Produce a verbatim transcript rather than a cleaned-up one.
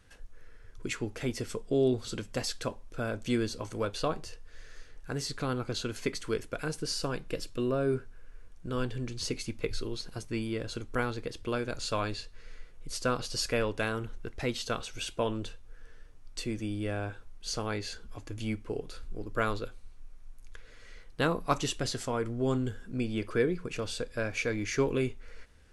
which will cater for all sort of desktop uh, viewers of the website. And this is kind of like a sort of fixed width, but as the site gets below nine hundred sixty pixels, as the uh, sort of browser gets below that size, it starts to scale down. The page starts to respond to the uh, size of the viewport or the browser. Now I've just specified one media query, which I'll uh, show you shortly,